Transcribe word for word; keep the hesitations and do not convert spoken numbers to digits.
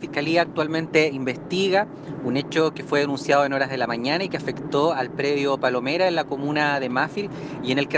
Fiscalía actualmente investiga un hecho que fue denunciado en horas de la mañana y que afectó al predio Palomera en la comuna de Mafil y en el que